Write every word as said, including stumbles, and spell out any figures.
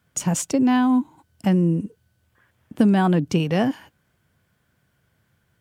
test it now and the amount of data